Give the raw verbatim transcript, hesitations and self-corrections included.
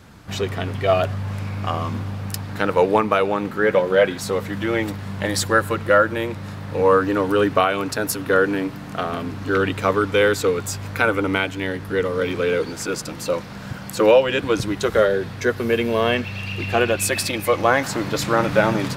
Actually kind of got um, kind of a one by one grid already, so if you're doing any square foot gardening or you know really bio-intensive gardening, um, you're already covered there, so it's kind of an imaginary grid already laid out in the system. So so all we did was we took our drip emitting line, we cut it at sixteen foot length, so we've just run it down the